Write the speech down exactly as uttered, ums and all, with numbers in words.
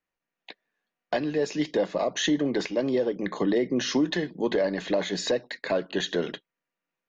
Anlässlich der Verabschiedung des langjährigen Kollegen Schulte wurde eine Flasche Sekt kaltgestellt.